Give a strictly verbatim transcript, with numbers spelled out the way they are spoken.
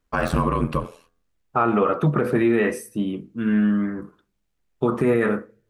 Vai, sono pronto. Allora, tu preferiresti mh, poter